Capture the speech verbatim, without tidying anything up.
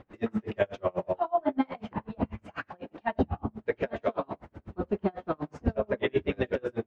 It's the catch-all. Oh, and then, yeah, exactly, the catch-all. The catch-all. What's the catch-all? So, anything that doesn't